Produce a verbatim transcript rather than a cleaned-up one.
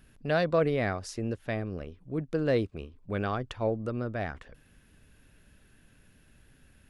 Nobody else in the family would believe me when I told them about it.